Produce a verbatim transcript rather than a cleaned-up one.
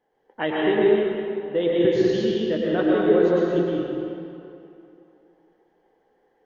I think they perceived that nothing was to be.